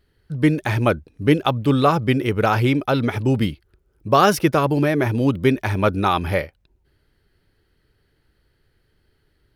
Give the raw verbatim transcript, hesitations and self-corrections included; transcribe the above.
بن احمد بن عبد اللہ بن ابراہیم المحبوبی، بعض کتابوں میں محمود بن احمد نام ہے۔